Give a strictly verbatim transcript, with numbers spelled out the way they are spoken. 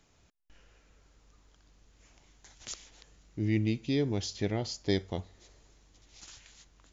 великие мастера степа